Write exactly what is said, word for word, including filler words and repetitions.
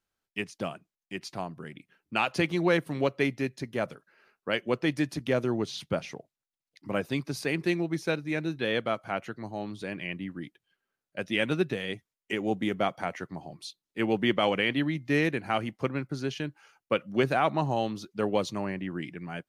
it's done. It's Tom Brady. Not taking away from what they did together, right? What they did together was special. But I think the same thing will be said at the end of the day about Patrick Mahomes and Andy Reid. At the end of the day, it will be about Patrick Mahomes. It will be about what Andy Reid did and how he put him in position. But without Mahomes, there was no Andy Reid, in my